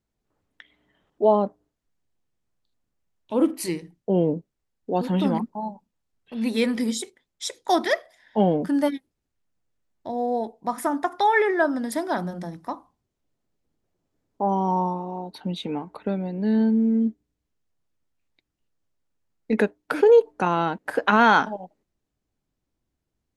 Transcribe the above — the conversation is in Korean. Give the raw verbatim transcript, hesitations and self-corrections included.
와, 어렵지? 어. 와, 잠시만. 어렵다니까. 근데 얘는 되게 쉽, 쉽거든? 어. 근데, 어, 막상 딱 떠올리려면 생각이 안 난다니까? 아, 잠시만. 그러면은, 그러니까 크니까, 크, 아, 어.